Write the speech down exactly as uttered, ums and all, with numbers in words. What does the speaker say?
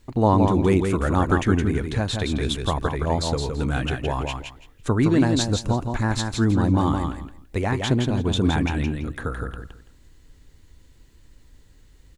Long to wait for an opportunity of testing this property also of the magic watch, for even as the thought passed through my mind, the accident I was imagining occurred.